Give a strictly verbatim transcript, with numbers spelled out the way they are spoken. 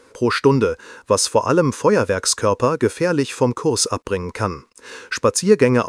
pro Stunde, was vor allem Feuerwerkskörper gefährlich vom Kurs abbringen kann. Spaziergänge